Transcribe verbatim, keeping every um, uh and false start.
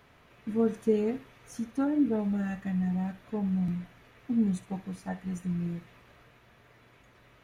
Voltaire citó en broma a Canadá como "unos pocos acres de nieve".